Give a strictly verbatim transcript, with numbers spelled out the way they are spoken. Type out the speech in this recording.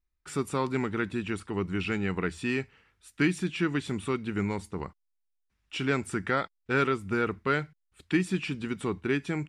социал-демократического движения в России с тысяча восемьсот девяностого. Член ЦК эр эс дэ эр пэ в тысяча девятьсот третьем